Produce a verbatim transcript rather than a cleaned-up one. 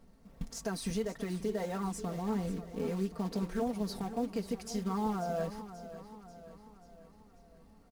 C'est un sujet d'actualité d'ailleurs en ce moment. Et, et oui, quand on plonge, on se rend compte qu'effectivement... Euh,